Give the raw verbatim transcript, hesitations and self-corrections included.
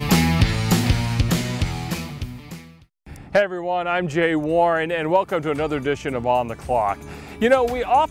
Hey everyone, I'm Jay Warren and welcome to another edition of On the Clock. You know, we often